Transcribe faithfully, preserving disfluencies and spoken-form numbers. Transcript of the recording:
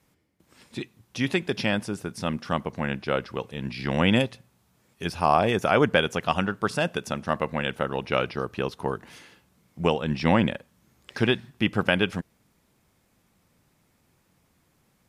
Do, do you think the chances that some Trump-appointed judge will enjoin it is high? Is I would bet it's like one hundred percent that some Trump-appointed federal judge or appeals court will enjoin it. Could it be prevented from?